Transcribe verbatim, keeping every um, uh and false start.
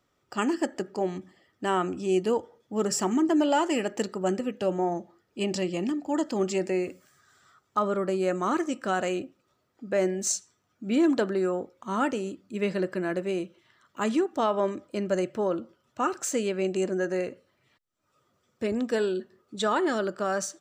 கனகத்துக்கும் நாம் ஏதோ ஒரு சம்பந்தமில்லாத இடத்திற்கு வந்துவிட்டோமோ என்ற எண்ணம் கூட தோன்றியது. அவருடைய மாருதி காரை பென்ஸ், பிஎம்டபிள்யூ, ஆடி இவைகளுக்கு நடுவே ஐயோ பாவம் என்பதைப் போல் பார்க் செய்ய வேண்டியிருந்தது. பெண்கள் ஜாய் ஆலுகாஸ்